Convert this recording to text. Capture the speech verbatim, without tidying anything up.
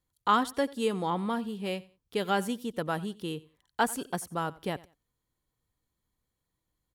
آج تک یہ معمہ ہی ہے کہ غازی کی تباہی کے اصل اسباب کیا تھے۔